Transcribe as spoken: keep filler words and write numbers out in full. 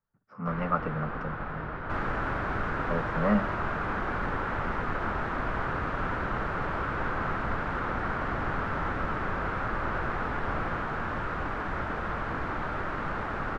そんなネガティブなことに。そうですね。